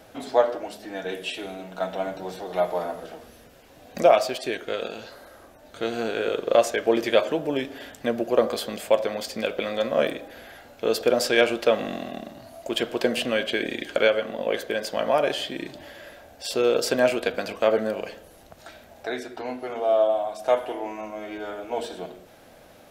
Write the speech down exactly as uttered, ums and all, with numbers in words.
Sunt foarte mulți tineri aici în cantonamentul vostru de la Poiana Brașov. Da, se știe că, că asta e politica clubului. Ne bucurăm că sunt foarte mulți tineri pe lângă noi. Sperăm să-i ajutăm cu ce putem și noi, cei care avem o experiență mai mare, și să, să ne ajute, pentru că avem nevoie. Trei săptămâni până la startul unui nou sezon.